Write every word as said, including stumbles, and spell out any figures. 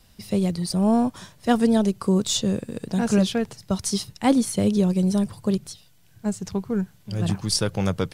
fait il y a deux ans, faire venir des coachs euh, d'un ah, club sportif à l'I S E G et organiser un cours collectif. Ah, c'est trop cool. Ouais, voilà. Du coup, ça qu'on n'a pas pu